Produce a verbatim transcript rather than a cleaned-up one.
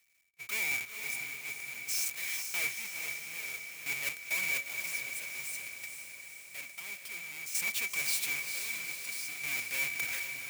God is my reference. I did not know He had honored us with a visit. And I came in such a question only to see my daughter.